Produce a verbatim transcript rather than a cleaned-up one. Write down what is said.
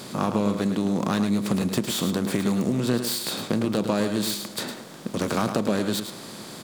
Aber wenn du einige von den Tipps und Empfehlungen umsetzt, wenn du dabei bist oder gerade dabei bist,